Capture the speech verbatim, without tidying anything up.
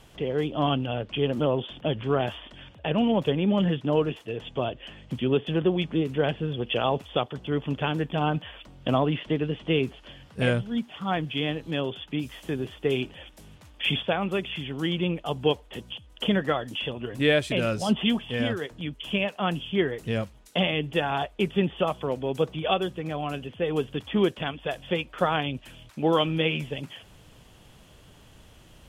Terry, on uh, Janet Mills' address. I don't know if anyone has noticed this, but if you listen to the weekly addresses, which I'll suffer through from time to time, and all these State of the States, yeah. every time Janet Mills speaks to the state, she sounds like she's reading a book to kindergarten children. Yeah, she and does. Once you hear yeah. it, you can't unhear it. Yep. And uh, it's insufferable. But the other thing I wanted to say was the two attempts at fake crying were amazing.